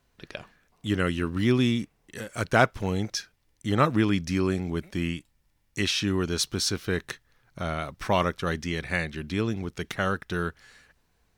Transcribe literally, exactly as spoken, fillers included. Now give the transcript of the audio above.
to go. You know, you're really, at that point, you're not really dealing with the issue or the specific uh, product or idea at hand. You're dealing with the character